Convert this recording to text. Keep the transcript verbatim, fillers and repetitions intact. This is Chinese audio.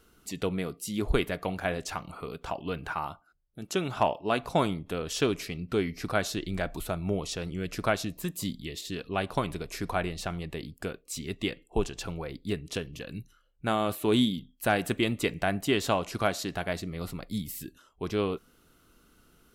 一直都没有机会在公开的场合讨论它。那正好 Litecoin 的社群对于区块市应该不算陌生，因为区块市自己也是 Litecoin 这个区块链上面的一个节点，或者称为验证人。那所以在这边简单介绍区块市大概是没有什么意思，我就